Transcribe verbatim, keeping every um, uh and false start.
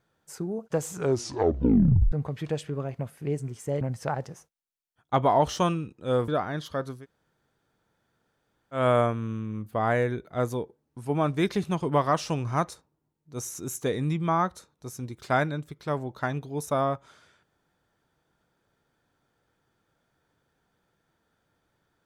zu, dass es im Computerspielbereich noch wesentlich seltener und nicht so alt ist. Aber auch schon äh, wieder einschreitet, ähm, weil, also, wo man wirklich noch Überraschungen hat, das ist der Indie-Markt, das sind die kleinen Entwickler, wo kein großer